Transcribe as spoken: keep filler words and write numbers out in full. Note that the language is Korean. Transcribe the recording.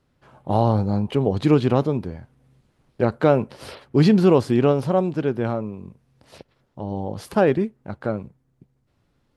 아, 난 좀 어질어질하던데. 약간 의심스러웠어. 이런 사람들에 대한 어, 스타일이 약간